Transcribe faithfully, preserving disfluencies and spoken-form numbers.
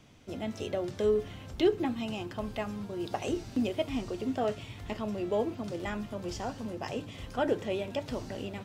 Những anh chị đầu tư trước năm hai nghìn không trăm mười bảy, những khách hàng của chúng tôi hai nghìn không trăm mười bốn, hai nghìn không trăm mười lăm, hai nghìn không trăm mười sáu, hai nghìn không trăm mười bảy có được thời gian chấp thuận đơn i năm